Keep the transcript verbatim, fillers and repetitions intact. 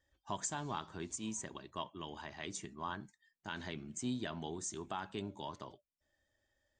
學生話佢知石圍角路係喺荃灣，但係唔知有冇小巴經嗰度。